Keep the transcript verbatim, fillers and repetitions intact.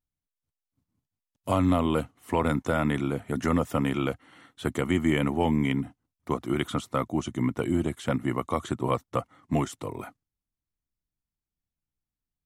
Annalle, Florentinelle ja Jonathanille sekä Vivien Wongin tuhatyhdeksänsataakuusikymmentäyhdeksän kaksituhatta muistolle.